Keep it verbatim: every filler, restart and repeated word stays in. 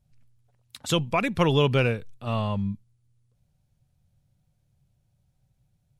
So Buddy put a little bit of um,